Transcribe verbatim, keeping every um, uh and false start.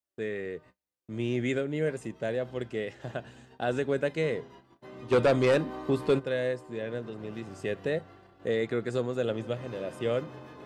de mi vida universitaria porque haz de cuenta que yo también justo entré a estudiar en el dos mil diecisiete, eh, creo que somos de la misma generación.